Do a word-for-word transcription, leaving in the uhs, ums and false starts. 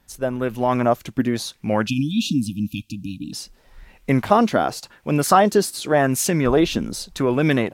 to then live long enough to produce more generations of infected babies. In contrast, when the scientists ran simulations to eliminate